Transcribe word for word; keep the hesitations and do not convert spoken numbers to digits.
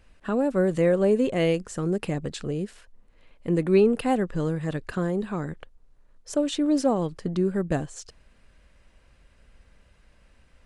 However, there lay the eggs on the cabbage leaf, and the green caterpillar had a kind heart, so she resolved to do her best.